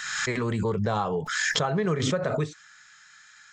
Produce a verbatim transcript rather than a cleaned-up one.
lo ricordavo, cioè almeno rispetto a questo